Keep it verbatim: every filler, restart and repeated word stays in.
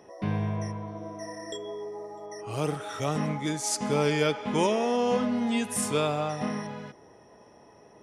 Архангельская конница